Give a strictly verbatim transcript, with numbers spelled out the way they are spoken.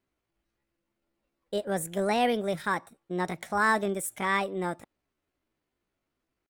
It was glaringly hot, not a cloud in the sky, not